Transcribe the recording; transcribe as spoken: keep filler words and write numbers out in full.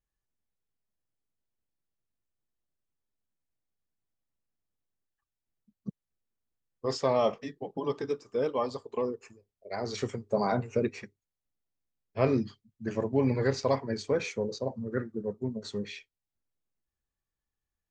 بص، انا في مقوله كده بتتقال وعايز اخد رايك فيها. انا عايز اشوف انت معايا فارق فين. هل ليفربول من غير صلاح ما يسواش، ولا صلاح من غير ليفربول ما يسواش؟